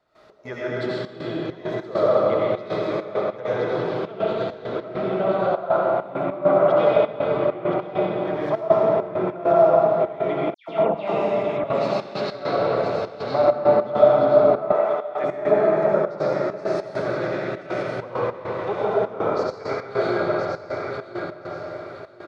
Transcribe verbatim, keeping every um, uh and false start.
Y el derecho civil es toda